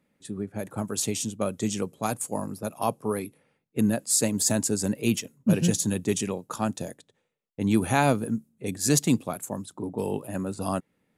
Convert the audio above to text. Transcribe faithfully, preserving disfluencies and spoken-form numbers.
So we've had conversations about digital platforms that operate in that same sense as an agent, but mm-hmm. it's just in a digital context. And you have existing platforms, Google, Amazon,